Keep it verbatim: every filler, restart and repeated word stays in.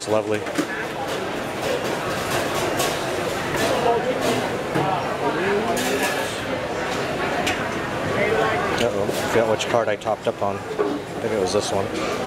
It's lovely. Uh-oh, I forgot which card I topped up on. I think it was this one.